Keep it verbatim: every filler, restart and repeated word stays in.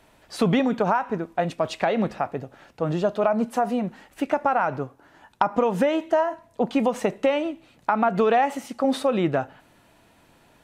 Subir muito rápido, a gente pode cair muito rápido. Tondija Torah Nitzavim, fica parado. Aproveita o que você tem, amadurece e se consolida.